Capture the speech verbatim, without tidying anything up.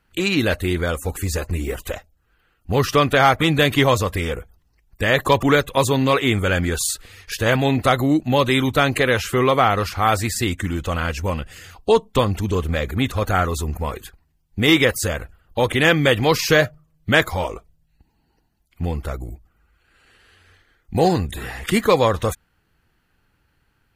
Életével fog fizetni érte. Mostan tehát mindenki hazatér. Te, Capulet, azonnal én velem jössz, s te, Montagu, ma délután keresd föl a városházi székülő tanácsban. Ottan tudod meg, mit határozunk majd. Még egyszer, aki nem megy most se, meghal. Montagu. Mondd, ki kavarta